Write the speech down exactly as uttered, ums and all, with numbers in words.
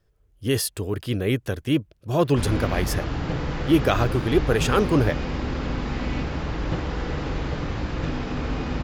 یہ اسٹور کی نئی ترتیب بہت الجھن کا باعث ہے۔ یہ گاہکوں کے لیے پریشان کن ہے۔